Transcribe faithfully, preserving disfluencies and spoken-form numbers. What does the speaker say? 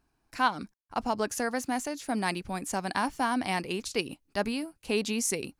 com. A public service message from ninety point seven F M and H D, W K G C.